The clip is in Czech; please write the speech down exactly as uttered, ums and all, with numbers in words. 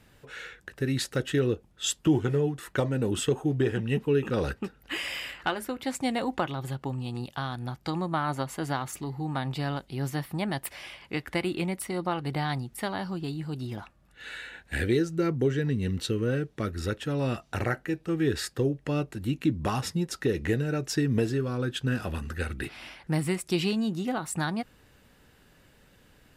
který stačil stuhnout v kamennou sochu během několika let. Ale současně neupadla v zapomnění a na tom má zase zásluhu manžel Josef Němec, který inicioval vydání celého jejího díla. Hvězda Boženy Němcové pak začala raketově stoupat díky básnické generaci meziválečné avantgardy. Mezi stěžejní díla s námi